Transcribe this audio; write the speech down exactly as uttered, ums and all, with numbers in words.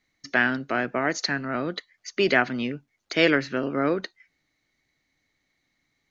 is bounded by Bardstown Road, Speed Avenue, Taylorsville Road,